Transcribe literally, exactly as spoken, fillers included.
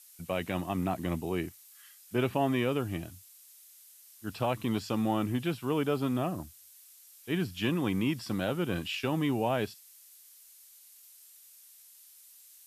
Like, I'm, I'm not going to believe. But if on the other hand, you're talking to someone who just really doesn't know, they just genuinely need some evidence. Show me why it's